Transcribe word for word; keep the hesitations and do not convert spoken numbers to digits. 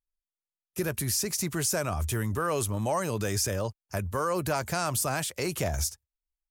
Get up to sixty percent off during Burrow's Memorial Day sale at burrow.com slash ACAST.